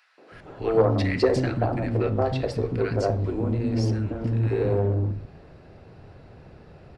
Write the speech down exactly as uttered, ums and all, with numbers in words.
ceea ce înseamnă că, de fapt, aceste operațiuni sunt